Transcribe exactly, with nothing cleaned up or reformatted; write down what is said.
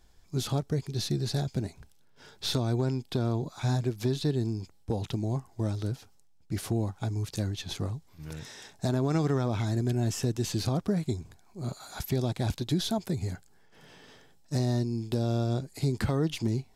It was heartbreaking to see this happening. So I went, uh, I had a visit in Baltimore, where I live, before I moved to Eretz Yisrael. Right. And I went over to Rabbi Heinemann and I said, this is heartbreaking. Uh, I feel like I have to do something here. And uh, he encouraged me